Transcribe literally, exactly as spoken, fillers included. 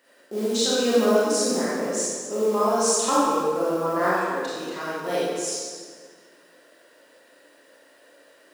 Let me show you a monthly Sumerius. Uma's talking going on after to be kind lakes.